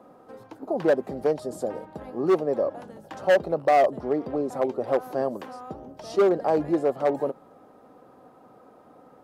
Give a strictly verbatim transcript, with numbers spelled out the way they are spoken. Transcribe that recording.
We're going to be at the convention center, living it up, talking about great ways how we can help families, sharing ideas of how we're going to